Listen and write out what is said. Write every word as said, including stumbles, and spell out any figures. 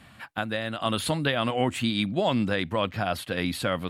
And then on a Sunday on R T E one, they broadcast a service